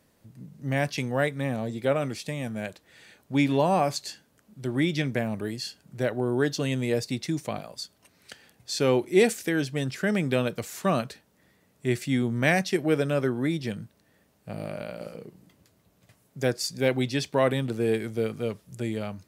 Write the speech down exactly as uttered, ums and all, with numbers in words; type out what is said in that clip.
matching right now, you got to understand that we lost the region boundaries that were originally in the S D two files. So if there's been trimming done at the front, if you match it with another region uh, that's that we just brought into the the the, the um,